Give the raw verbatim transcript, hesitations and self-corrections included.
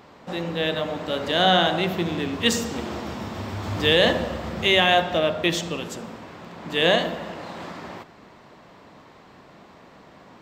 যে এই আয়াত তারা পেশ করেছেন যে